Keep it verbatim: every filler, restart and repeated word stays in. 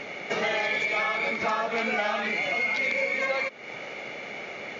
Tabenland.